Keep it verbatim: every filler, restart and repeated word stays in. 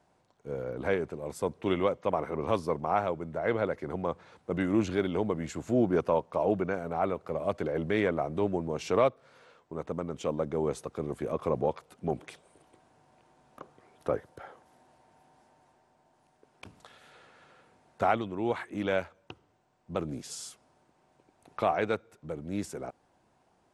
هيئه الارصاد طول الوقت طبعا احنا بنهزر معاها وبندعمها، لكن هم ما بيقولوش غير اللي هم بيشوفوه وبيتوقعوه بناء على القراءات العلميه اللي عندهم والمؤشرات، ونتمنى ان شاء الله الجو يستقر في اقرب وقت ممكن. طيب تعالوا نروح الى برنيس، قاعده برنيس العالم.